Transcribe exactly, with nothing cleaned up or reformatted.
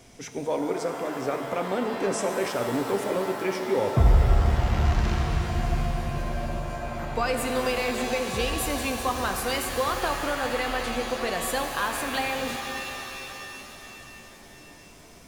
com valores atualizados para manutenção da estrada. Não estou falando do trecho de obra. Após inúmeras divergências de informações quanto ao cronograma de recuperação, a Assembleia